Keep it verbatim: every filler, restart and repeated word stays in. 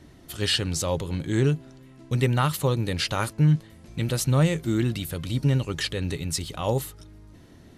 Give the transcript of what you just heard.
frischem, sauberem Öl und dem nachfolgenden Starten nimmt das neue Öl die verbliebenen Rückstände in sich auf